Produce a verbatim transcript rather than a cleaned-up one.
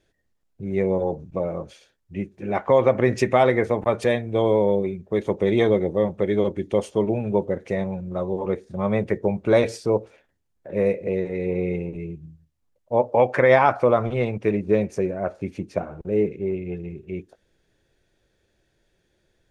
Io, bah, di- la cosa principale che sto facendo in questo periodo, che poi è un periodo piuttosto lungo perché è un lavoro estremamente complesso, è- è- ho, ho creato la mia intelligenza artificiale e,